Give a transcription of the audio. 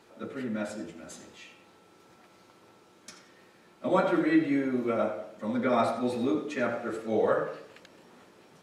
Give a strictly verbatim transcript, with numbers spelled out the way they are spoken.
the pre-message message. I want to read you uh, from the Gospels, Luke chapter four,